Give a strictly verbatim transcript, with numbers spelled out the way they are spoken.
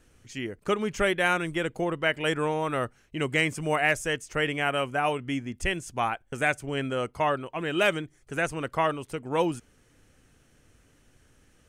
year. Couldn't we trade down and get a quarterback later on, or, you know, gain some more assets trading out of, that would be the ten spot, because that's when the Cardinals, I mean eleven, because that's when the Cardinals took Rose.